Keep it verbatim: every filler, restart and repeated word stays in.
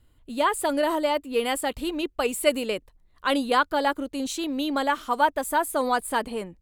या संग्रहालयात येण्यासाठी मी पैसे दिलेत आणि या कलाकृतींशी मी मला हवा तसा संवाद साधेन.